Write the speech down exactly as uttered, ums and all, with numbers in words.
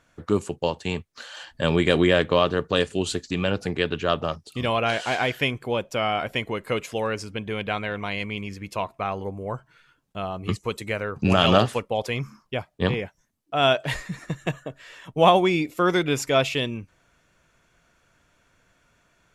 a good football team, and we got we got to go out there, play a full sixty minutes, and get the job done. So. You know what? I I think what uh, I think what Coach Flores has been doing down there in Miami needs to be talked about a little more. Um, he's put together one hell of a football team. Yeah, yep. yeah, yeah. Uh, while we further discussion